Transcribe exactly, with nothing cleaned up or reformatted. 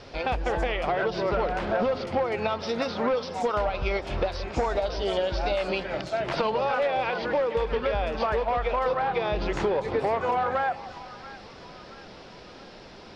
Right, all right, real support. Real support, you know what I'm saying? This is real supporter right here that support us, you understand me? So, uh, yeah, I support local guys. Like local, hardcore rap. Guys are cool. Hardcore rap.